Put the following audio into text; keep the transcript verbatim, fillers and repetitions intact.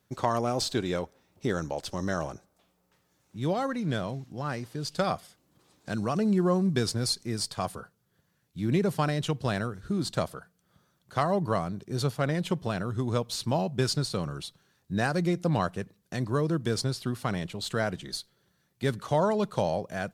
Carlisle studio here in Baltimore, Maryland. You already know life is tough, and running your own business is tougher. You need a financial planner who's tougher. Carl Grund is a financial planner who helps small business owners navigate the market and grow their business through financial strategies. Give Carl a call at